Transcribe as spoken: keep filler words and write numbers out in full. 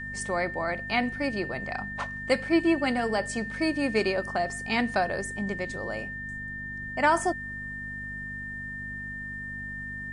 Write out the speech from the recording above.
storyboard, and preview window. The preview window lets you preview video clips and photos individually. It also